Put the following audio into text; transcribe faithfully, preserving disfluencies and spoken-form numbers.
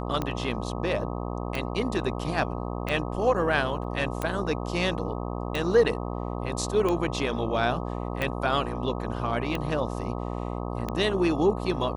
under Jim's bed and into the cabin and poured around and found the candle and lit it and stood over Jim a while and found him looking hearty and healthy. And then we woke him up